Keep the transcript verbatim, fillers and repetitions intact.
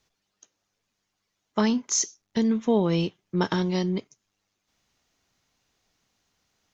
Faint yn fwy mae angen